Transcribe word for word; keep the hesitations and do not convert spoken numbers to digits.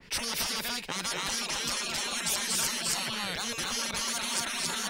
Traffic.